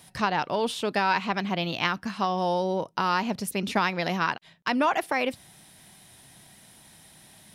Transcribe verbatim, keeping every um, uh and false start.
cut out all sugar. I haven't had any alcohol. I have just been trying really hard. I'm not afraid of